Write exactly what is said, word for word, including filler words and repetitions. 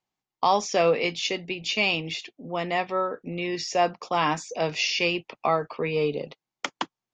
Also, it should be changed whenever new subclass of shape are created.